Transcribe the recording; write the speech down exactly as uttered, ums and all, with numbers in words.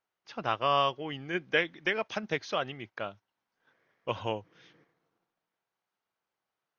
쳐나가고 있는 내, 내가 반 백수 아닙니까? 어허,